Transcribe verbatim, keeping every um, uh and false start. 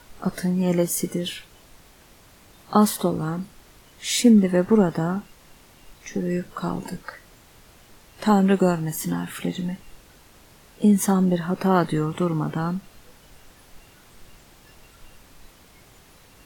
atın yelesidir. Ast olan şimdi ve burada çürüyüp kaldık. Tanrı görmesin harflerimi. İnsan bir hata diyor durmadan.